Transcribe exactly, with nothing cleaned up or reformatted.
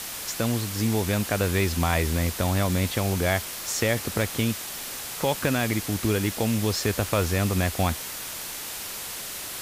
estamos desenvolvendo cada vez mais, né? Então realmente é um lugar certo para quem foca na agricultura ali, como você está fazendo, né, com a